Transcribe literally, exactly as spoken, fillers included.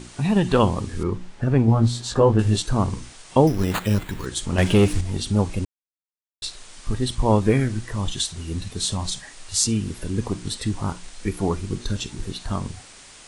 I had a dog who, having once scalded his tongue, always afterwards, when I gave him his milk and put his paw very cautiously into the saucer to see if the liquid was too hot before he would touch it with his tongue.